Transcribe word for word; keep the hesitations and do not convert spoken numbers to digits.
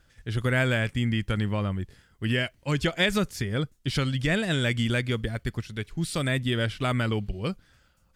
és akkor el lehet indítani valamit. Ugye, hogyha ez a cél, és a jelenlegi legjobb játékosod egy huszonegy éves LaMelo Ball,